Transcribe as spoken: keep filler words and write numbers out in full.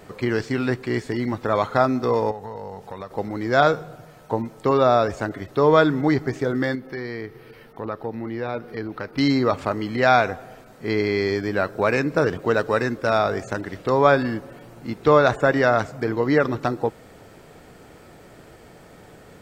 Quiero decirles que seguimos trabajando con la comunidad, con toda de San Cristóbal, muy especialmente con la comunidad educativa, familiar eh, de la cuarenta, de la Escuela cuarenta de San Cristóbal, y todas las áreas del gobierno están